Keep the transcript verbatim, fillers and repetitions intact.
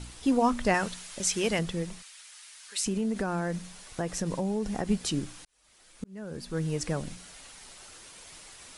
He walked out as he had entered, preceding the guard like some old habitué who knows where he is going.